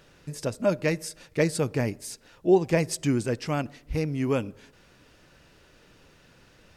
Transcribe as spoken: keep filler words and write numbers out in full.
against us. No, gates, gates are gates. All the gates do is they try and hem you in.